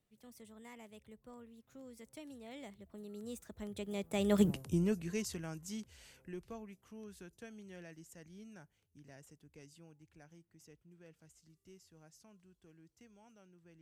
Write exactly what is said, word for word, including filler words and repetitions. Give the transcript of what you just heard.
Débutons ce journal avec le Port-Louis Cruise Terminal. Le Premier ministre Prem Jagnnath a inauguré ce lundi le Port-Louis Cruise Terminal à Les Salines. Il a à cette occasion déclaré que cette nouvelle facilité sera sans doute le témoin d'un nouvel